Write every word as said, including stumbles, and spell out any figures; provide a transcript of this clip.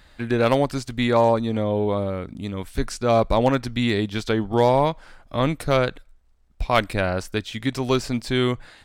I don't want this to be all, you know, uh, you know, fixed up. I want it to be a just a raw, uncut podcast that you get to listen to.